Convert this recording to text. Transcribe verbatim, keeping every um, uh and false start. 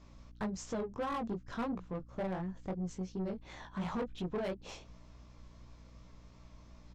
"I'm so glad you've come before Clara," said Missus Hewitt. "I hoped you would.